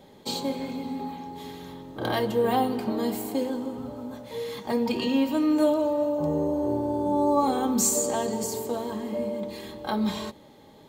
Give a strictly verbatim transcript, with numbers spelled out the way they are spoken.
I drank my fill, and even though I'm satisfied, I'm